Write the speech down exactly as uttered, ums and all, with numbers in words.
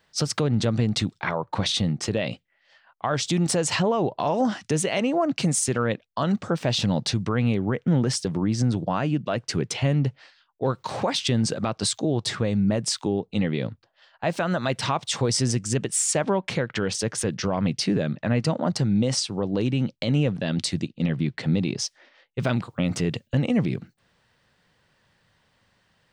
So let's go ahead and jump into our question today. Our student says, hello all. Does anyone consider it unprofessional to bring a written list of reasons why you'd like to attend or questions about the school to a med school interview? I found that my top choices exhibit several characteristics that draw me to them, and I don't want to miss relating any of them to the interview committees if I'm granted an interview.